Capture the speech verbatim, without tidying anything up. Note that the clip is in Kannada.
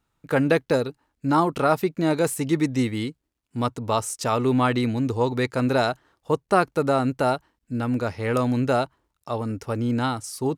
ಕಂಡಕ್ಟರ್ ನಾವ್ ಟ್ರಾಫಿಕ್ನ್ಯಾಗ ಸಿಗಿಬಿದ್ದೀವಿ ಮತ್ ಬಸ್ ಚಾಲೂ ಮಾಡಿ ಮುಂದ್ ಹೋಗ್ಬೇಕಂದ್ರ ಹೊತ್ತಾಗ್ತದ ಅಂತ ನಮ್ಗ ಹೇಳಮುಂದ ಅವನ್ ಧ್ವನಿನಾ ಸೂತ್